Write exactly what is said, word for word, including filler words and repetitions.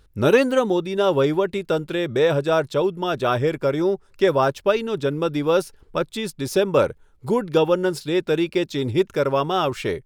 નરેન્દ્ર મોદીના વહીવટીતંત્રે બે હજાર ચૌદમાં જાહેર કર્યું કે વાજપેયીનો જન્મદિવસ પચ્ચીસ ડિસેમ્બર ગુડ ગવર્નન્સ ડે તરીકે ચિહ્નિત કરવામાં આવશે.